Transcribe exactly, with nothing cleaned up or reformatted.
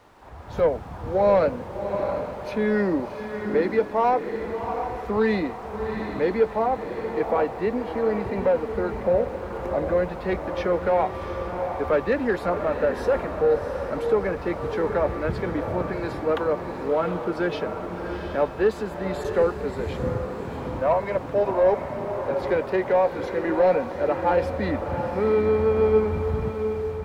So, one, two, maybe a pop, three, maybe a pop. If I didn't hear anything by the third pull, I'm going to take the choke off. If I did hear something at that second pull, I'm still going to take the choke off, and that's going to be flipping this lever up one position. Now this is the start position. Now I'm going to pull the rope, and it's going to take off, and it's going to be running at a high speed.